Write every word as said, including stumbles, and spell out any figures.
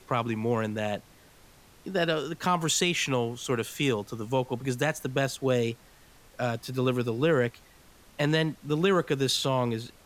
probably more in that that uh, the conversational sort of feel to the vocal, because that's the best way uh, to deliver the lyric. And then the lyric of this song is